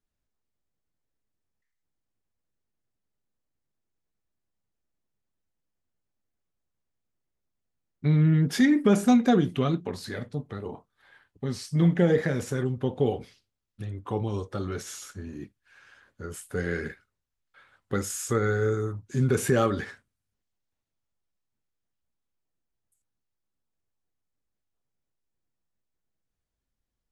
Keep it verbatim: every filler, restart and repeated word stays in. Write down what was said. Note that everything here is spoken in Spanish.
Mm, sí, bastante habitual, por cierto, pero pues nunca deja de ser un poco incómodo, tal vez, y este, pues eh, indeseable.